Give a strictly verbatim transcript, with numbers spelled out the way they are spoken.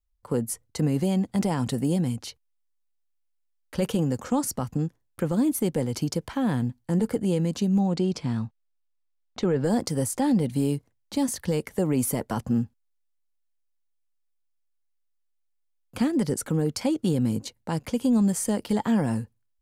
backwards to move in and out of the image. Clicking the cross button provides the ability to pan and look at the image in more detail. To revert to the standard view, just click the Reset button. Candidates can rotate the image by clicking on the circular arrow